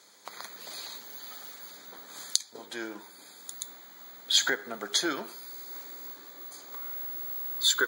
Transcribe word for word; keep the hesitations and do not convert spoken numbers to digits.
We'll do script number two. Script